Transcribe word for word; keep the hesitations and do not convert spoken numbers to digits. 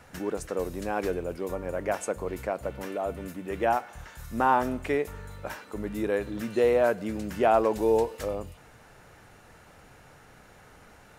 figura straordinaria della giovane ragazza coricata con l'album di Degas, ma anche, come dire, l'idea di un dialogo eh,